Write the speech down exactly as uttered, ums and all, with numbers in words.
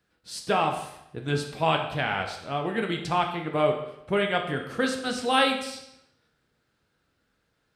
stuff in this podcast. Uh, we're going to be talking about putting up your Christmas lights,